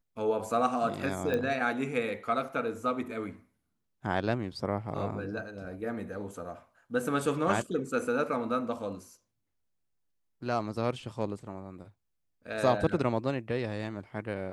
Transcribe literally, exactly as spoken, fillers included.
هو بصراحة اه يعني تحس هو لاقي عليه كاركتر الظابط قوي. عالمي بصراحة، اه ب- اه لا بالظبط. لا جامد قوي بصراحة، بس ما شفناهوش في مسلسلات رمضان ده خالص. لا ما ظهرش خالص رمضان ده. بس آه اعتقد لا. رمضان الجاي هيعمل حاجة